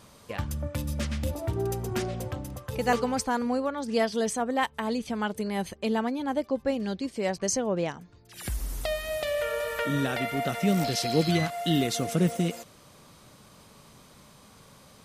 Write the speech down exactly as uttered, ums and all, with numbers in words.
¿Qué tal? ¿Cómo están? Muy buenos días. Les habla Alicia Martínez en la mañana de COPE Noticias de Segovia. La Diputación de Segovia les ofrece